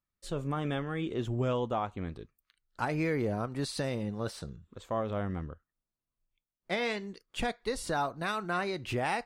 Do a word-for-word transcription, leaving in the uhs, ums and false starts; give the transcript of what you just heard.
of my memory is well documented. I hear you. I'm just saying, listen. As far as I remember. And check this out. Now Nia Jax